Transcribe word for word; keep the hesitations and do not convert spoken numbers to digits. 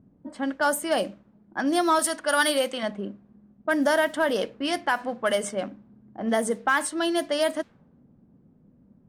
છંટકાવ સિવાય અન્ય માવજત કરવાની રહેતી નથી, પણ દર અઠવાડિયે પિયત આપવું પડે છે. અંદાજે પાંચ મહિને તૈયાર થતા